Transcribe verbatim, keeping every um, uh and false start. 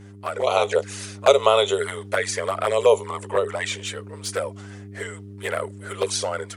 I had a what manager. Happened? I had a manager who basically, and I, and I love him. I have a great relationship with him still. Who you know, who loves signing to